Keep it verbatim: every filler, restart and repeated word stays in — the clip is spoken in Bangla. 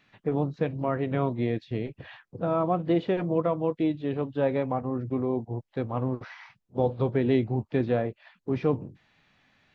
এবং সেন্ট মার্টিনেও গিয়েছি। তা আমার দেশে মোটামুটি যেসব জায়গায় মানুষগুলো ঘুরতে, মানুষ বন্ধ পেলেই ঘুরতে যায়, ওইসব